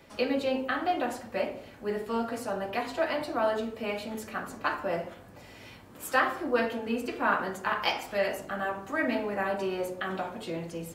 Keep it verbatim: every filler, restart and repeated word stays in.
imaging and endoscopy with a focus on the gastroenterology patient's cancer pathway. The staff who work in these departments are experts and are brimming with ideas and opportunities.